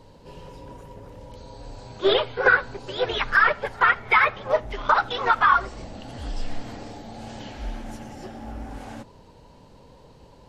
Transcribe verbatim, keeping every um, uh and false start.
This must be the artifact Daddy was talking about!